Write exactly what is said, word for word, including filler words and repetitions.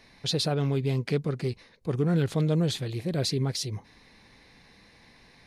No se sabe muy bien qué, porque, porque uno en el fondo no es feliz, era así Máximo.